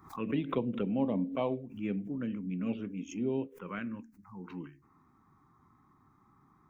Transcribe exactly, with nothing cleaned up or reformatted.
El vell comte mor en pau i amb una lluminosa visió davant els ulls.